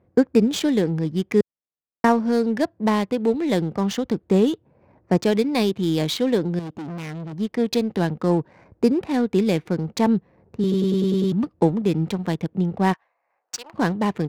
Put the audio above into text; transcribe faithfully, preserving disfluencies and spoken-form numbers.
ước tính số lượng người di cư cao hơn gấp ba tới bốn lần con số thực tế. Và cho đến nay thì số lượng người tị nạn và di cư trên toàn cầu tính theo tỷ lệ phần trăm thì mức ổn định trong vài thập niên qua, chiếm khoảng ba phần